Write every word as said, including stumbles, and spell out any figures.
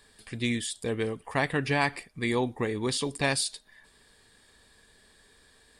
produced the Cracker Jack, the Old Grey Whistle test.